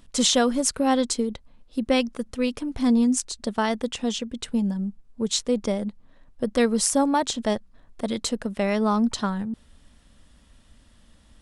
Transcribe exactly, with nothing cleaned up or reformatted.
To show his gratitude, he begged the three companions to divide the treasure between them, which they did, but there was so much of it that it took a very long time.